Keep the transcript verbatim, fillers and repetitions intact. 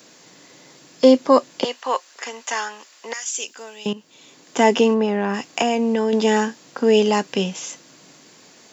Epok-epok kentang, nasi goreng, daging merah and Nonya Kueh Lapis.